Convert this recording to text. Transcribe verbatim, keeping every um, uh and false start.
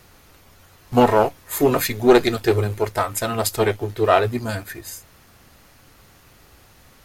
Monroe fu una figura di notevole importanza nella storia culturale di Memphis.